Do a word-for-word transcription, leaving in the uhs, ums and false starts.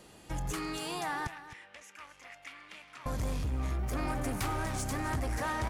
Ти не я, без котрих ти нікуди. Ти мотивуєш, ти надихаєш.